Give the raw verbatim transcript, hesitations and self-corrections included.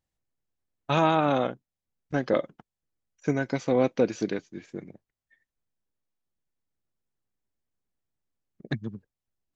ああ、なんか、背中触ったりするやつですよね。